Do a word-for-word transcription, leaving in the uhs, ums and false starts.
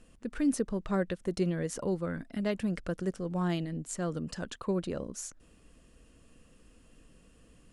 The principal part of the dinner is over, and I drink but little wine and seldom touch cordials.